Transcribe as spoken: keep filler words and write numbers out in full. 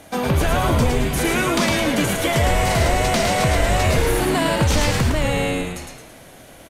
Don't wait to win this game.